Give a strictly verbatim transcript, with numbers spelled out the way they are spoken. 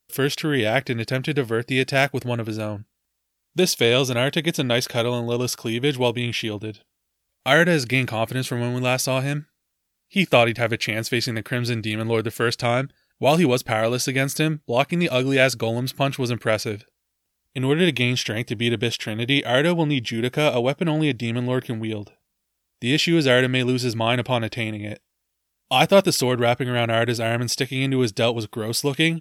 first to react and attempt to divert the attack with one of his own. This fails, and Arta gets a nice cuddle in Lilith's cleavage while being shielded. Arta has gained confidence from when we last saw him. He thought he'd have a chance facing the Crimson Demon Lord the first time. While he was powerless against him, blocking the ugly-ass Golem's punch was impressive. In order to gain strength to beat Abyss Trinity, Arta will need Judica, a weapon only a Demon Lord can wield. The issue is Arta may lose his mind upon attaining it. I thought the sword wrapping around Arta's arm and sticking into his delt was gross looking,